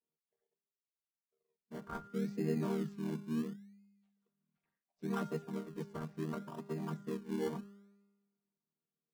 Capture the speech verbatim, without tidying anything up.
Αυτή η συνεννόηση ότι και μας έσχομαι και στα χρήματα όταν είμαστε δύο.